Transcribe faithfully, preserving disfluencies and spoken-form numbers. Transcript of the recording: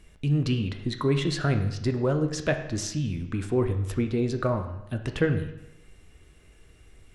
Indeed, his gracious highness did well expect to see you before him three days agone at the tourney.